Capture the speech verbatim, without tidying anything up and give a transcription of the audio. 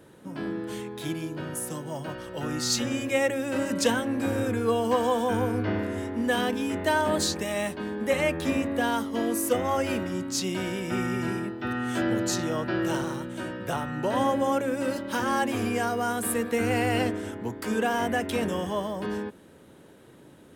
キリンソウ生い茂るジャングルをなぎ倒してできた細い道、持ち寄った段ボール貼り合わせて僕らだけの